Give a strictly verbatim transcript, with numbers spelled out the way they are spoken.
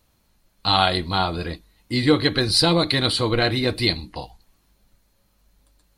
Ay, madre, y yo que pensaba que nos sobraría tiempo.